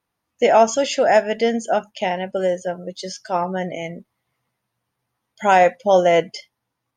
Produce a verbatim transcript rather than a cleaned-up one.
They also show evidence of cannibalism, which is common in priapulid.